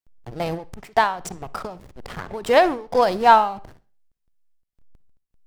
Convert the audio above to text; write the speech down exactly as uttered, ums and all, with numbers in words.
很累，我不知道怎么克服它。我觉得如果要